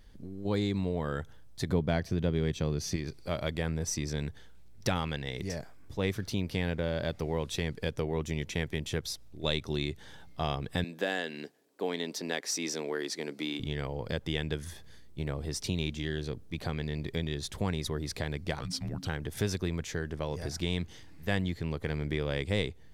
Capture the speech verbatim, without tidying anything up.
way more to go back to the W H L this season uh, again this season, dominate, yeah. play for Team Canada at the World Champ at the World Junior Championships likely, um, and then going into next season where he's going to be, you know, at the end of, you know, his teenage years of becoming into, into his twenties where he's kind of gotten some more time to physically mature, develop yeah. his game. Then you can look at him and be like, hey,